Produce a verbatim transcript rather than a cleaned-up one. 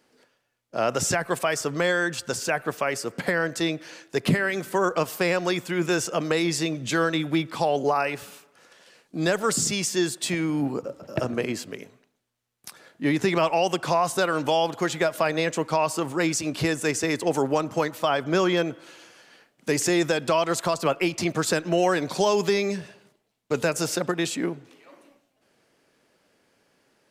Uh, the sacrifice of marriage, the sacrifice of parenting, the caring for a family through this amazing journey we call life never ceases to amaze me. You know, you think about all the costs that are involved. Of course, you got financial costs of raising kids. They say it's over one point five million dollars. They say that daughters cost about eighteen percent more in clothing, but that's a separate issue.